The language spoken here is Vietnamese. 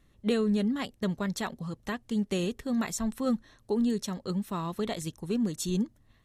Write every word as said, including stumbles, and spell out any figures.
đều nhấn mạnh tầm quan trọng của hợp tác kinh tế, thương mại song phương cũng như trong ứng phó với đại dịch cô vít mười chín.